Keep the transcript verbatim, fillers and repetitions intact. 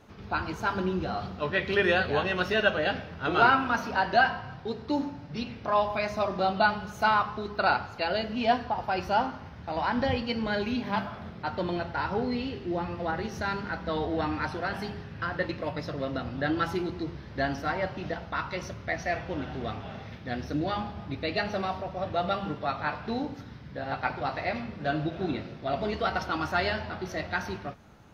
Vanessa meninggal. Oke, clear ya. ya. Uangnya masih ada Pak ya? Aman. Uang masih ada utuh di Profesor Bambang Saputra. Sekali lagi ya Pak Faisal, kalau Anda ingin melihat atau mengetahui uang warisan atau uang asuransi, ada di Profesor Bambang dan masih utuh, dan saya tidak pakai sepeser pun itu uang, dan semua dipegang sama Profesor Bambang berupa kartu, kartu A T M dan bukunya. Walaupun itu atas nama saya, tapi saya kasih